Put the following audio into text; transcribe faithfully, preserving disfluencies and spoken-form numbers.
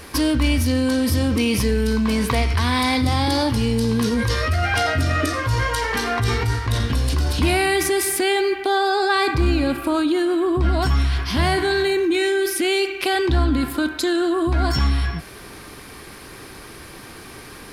Zubizoo, Zubizoo means that I love you. Here's a simple idea for you. Heavenly music and only for two.